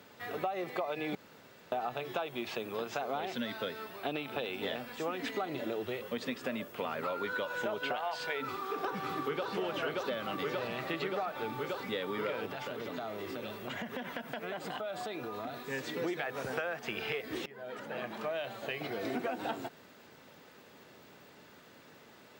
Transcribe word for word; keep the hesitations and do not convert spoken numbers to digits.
They've got a new, I think, debut single, is that right? It's an E P. An E P, yeah. yeah. Do you want to explain it a little bit? Well, it's an extended play, right? We've got four Stop tracks. Laughing. We've got four tracks got, down on it. Got, Did you got, write them? We got, yeah, we wrote them. That's what it does, isn't it? It's the first single, right? Yeah, it's We've had thirty hits, you know, it's their first single.